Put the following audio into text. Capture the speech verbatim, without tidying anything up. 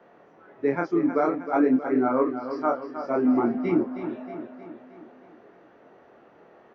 deja su lugar al entrenador salmantino.